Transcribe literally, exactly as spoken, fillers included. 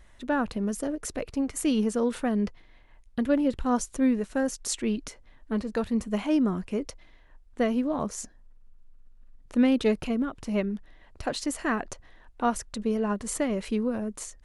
about him as though expecting to see his old friend, and when he had passed through the first street and had got into the Haymarket, there he was. The Major came up to him, touched his hat, asked to be allowed to say a few words,